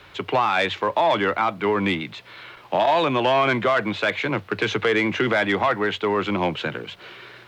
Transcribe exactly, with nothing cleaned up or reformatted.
supplies for all your outdoor needs. All in the lawn and garden section of participating True Value hardware stores and home centers.